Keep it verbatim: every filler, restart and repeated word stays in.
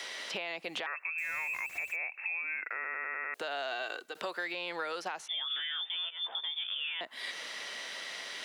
Tannic and Jack. The the poker game, Rose has to